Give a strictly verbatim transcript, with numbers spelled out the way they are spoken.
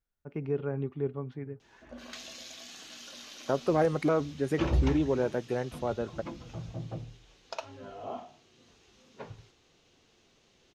आके गिर रहा है न्यूक्लियर बम सीधे। तब तो भाई मतलब जैसे कि थ्योरी बोल रहा था ग्रैंडफादर पर।